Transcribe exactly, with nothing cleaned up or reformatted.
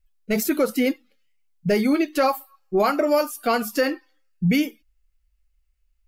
Next question. The unit of van der Waals constant B